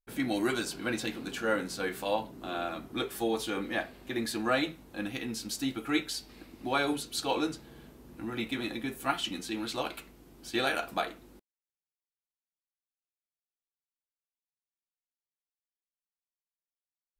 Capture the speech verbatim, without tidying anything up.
a few more rivers. We've only taken up the Treryn so far. Uh, look forward to um, yeah, getting some rain and hitting some steeper creeks, Wales, Scotland, and really giving it a good thrashing and seeing what it's like. See you later, bye.